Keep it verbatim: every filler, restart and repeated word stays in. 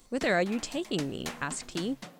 "Whither are you taking me?" asked he.